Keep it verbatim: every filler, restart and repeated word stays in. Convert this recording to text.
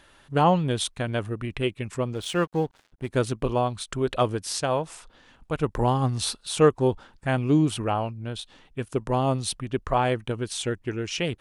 Roundness can never be taken from the circle because it belongs to it of itself, but a bronze circle can lose roundness if the bronze be deprived of its circular shape.